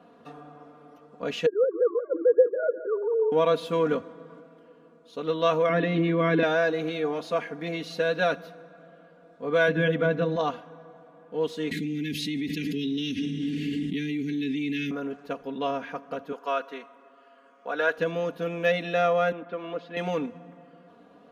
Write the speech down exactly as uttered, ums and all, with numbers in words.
وأشهد أن محمدًا ورسوله صلى الله عليه وعلى آله وصحبه السادات. وبعد، عباد الله، أوصيكم ونفسي بتقوى الله. يا أيها الذين آمنوا اتقوا الله حق تقاته ولا تموتن إلا وأنتم مسلمون.